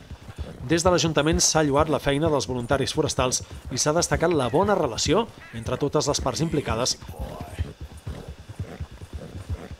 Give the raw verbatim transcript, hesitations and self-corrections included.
Des de l'Ajuntament s'ha lloat la feina dels voluntaris forestals i s'ha destacat la bona relació entre totes les parts implicades.